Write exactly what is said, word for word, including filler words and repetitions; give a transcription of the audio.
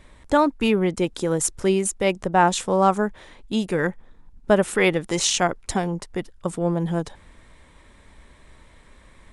"Don't be ridiculous, please," begged the bashful lover, eager, but afraid of this sharp-tongued bit of womanhood.